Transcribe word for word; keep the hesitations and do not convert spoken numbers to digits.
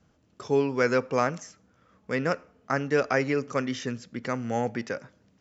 cold weather plants when not under ideal conditions become more bitter